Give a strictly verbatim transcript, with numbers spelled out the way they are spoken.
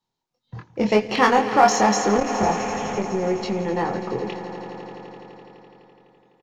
If it cannot process the request, it will return an error code.